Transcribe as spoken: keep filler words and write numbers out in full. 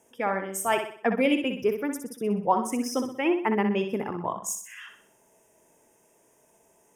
Kieran, is like a really big difference between wanting something and then making it a must.